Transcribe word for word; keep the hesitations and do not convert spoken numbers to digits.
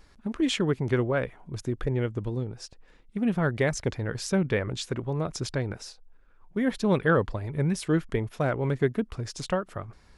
I'm pretty sure we can get away, was the opinion of the balloonist, even if our gas container is so damaged that it will not sustain us. We are still an aeroplane, and this roof being flat will make a good place to start from.